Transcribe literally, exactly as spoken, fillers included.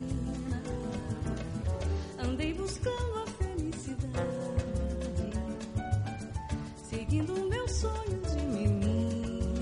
Andei buscando a felicidade, seguindo o meu sonho de menina.